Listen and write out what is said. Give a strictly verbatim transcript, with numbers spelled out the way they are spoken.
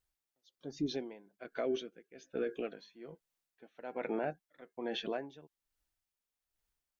És precisament a causa d'aquesta declaració que fra Bernat reconeix l'àngel com a sant.